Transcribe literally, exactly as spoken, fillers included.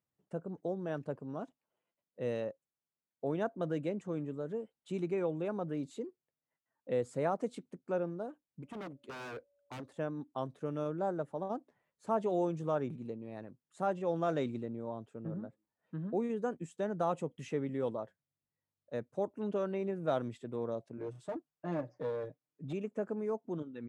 takım olmayan takımlar e, oynatmadığı genç oyuncuları G Lig'e yollayamadığı için e, seyahate çıktıklarında bütün e, antren, antrenörlerle falan sadece o oyuncular ilgileniyor yani. Sadece onlarla ilgileniyor o antrenörler. Hı hı. O yüzden üstlerine daha çok düşebiliyorlar. E, Portland örneğini vermişti doğru hatırlıyorsam. Evet. E, G League takımı yok bunun demiş.